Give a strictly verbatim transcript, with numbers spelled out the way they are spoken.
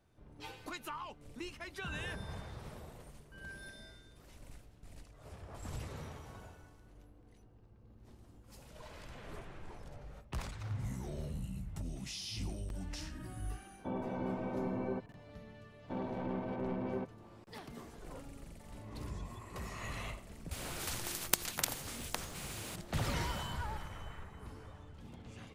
快走，离开这里！永不休止。